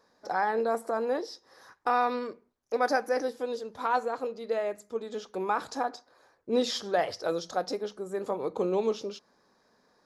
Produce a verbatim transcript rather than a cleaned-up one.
einen das dann nicht. Ähm, aber tatsächlich finde ich ein paar Sachen, die der jetzt politisch gemacht hat, nicht schlecht. Also strategisch gesehen vom ökonomischen